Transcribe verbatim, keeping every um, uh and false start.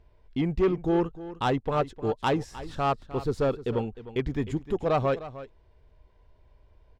Intel core I পাঁচ ও I সাত processor এবং এটিতে যুক্ত করা হয়